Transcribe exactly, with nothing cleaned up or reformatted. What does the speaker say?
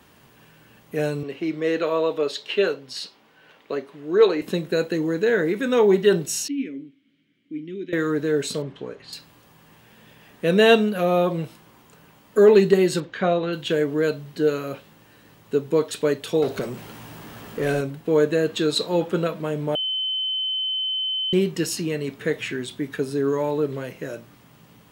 And he made all of us kids like really think that they were there. Even though we didn't see them, we knew they were there someplace. And then um, early days of college, I read uh, the books by Tolkien. And boy, that just opened up my mind. I didn't need to see any pictures because they were all in my head.